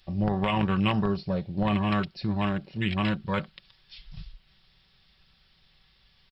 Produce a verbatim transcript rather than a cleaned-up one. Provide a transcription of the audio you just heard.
more rounder numbers like one hundred, two hundred, three hundred, but